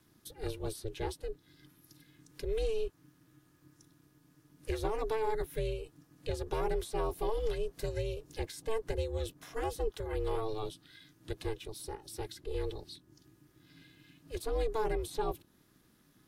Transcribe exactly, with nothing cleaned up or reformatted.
as was suggested. To me, his autobiography is about himself only to the extent that he was present during all those potential sex scandals. It's only about himself